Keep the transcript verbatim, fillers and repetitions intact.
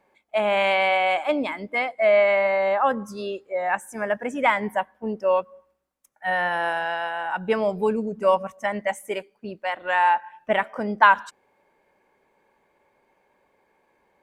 E, e niente, eh, oggi eh, assieme alla Presidenza appunto eh, abbiamo voluto fortemente essere qui per, per raccontarci